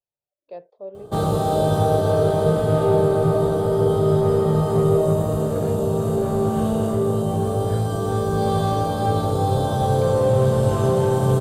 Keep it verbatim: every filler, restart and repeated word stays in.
Catholic.